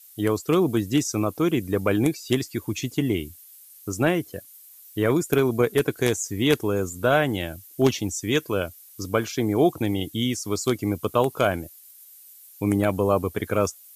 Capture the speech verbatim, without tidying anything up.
Я устроил бы здесь санаторий для больных сельских учителей. Знаете, я выстроил бы этакое светлое здание, очень светлое, с большими окнами и с высокими потолками. У меня была бы прекрасная